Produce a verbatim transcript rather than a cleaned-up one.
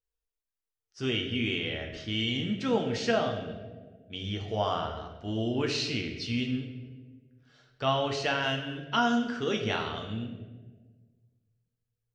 醉月频众盛，迷花不是君。高山安可仰？